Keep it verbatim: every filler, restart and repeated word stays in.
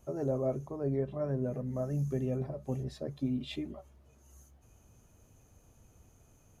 de la barco de guerra de la Armada Imperial Japonesa Kirishima.